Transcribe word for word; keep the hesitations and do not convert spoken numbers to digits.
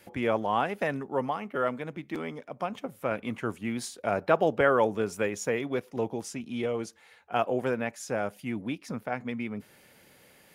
Be alive. And reminder, I'm going to be doing a bunch of uh, interviews, uh, double-barreled, as they say, with local C E Os uh, over the next uh, few weeks. In fact, maybe even